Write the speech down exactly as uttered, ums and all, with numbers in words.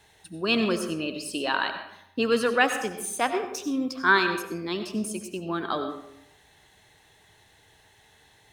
When was he made a C I? He was arrested seventeen times in nineteen sixty-one alone.